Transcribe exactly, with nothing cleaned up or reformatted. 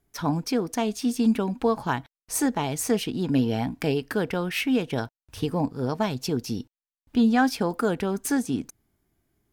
从救灾基金中拨款四百四十亿美元给各州失业者提供额外救济，并要求各州自己